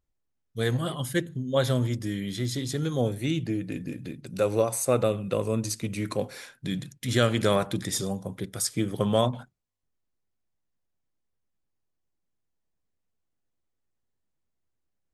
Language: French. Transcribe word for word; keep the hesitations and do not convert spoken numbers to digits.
Ouais, moi, en fait, moi, j'ai envie de, j'ai, j'ai j'ai même envie de, de, de, de- d'avoir ça dans, dans un disque dur, com- de, de- j'ai envie d'avoir toutes les saisons complètes parce que vraiment,